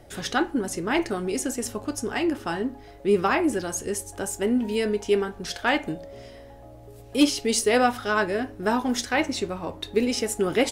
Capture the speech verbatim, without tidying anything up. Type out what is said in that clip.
verstanden, was sie meinte. Und mir ist es jetzt vor kurzem eingefallen, wie weise das ist, dass wenn wir mit jemandem streiten, ich mich selber frage, warum streite ich überhaupt? Will ich jetzt nur Recht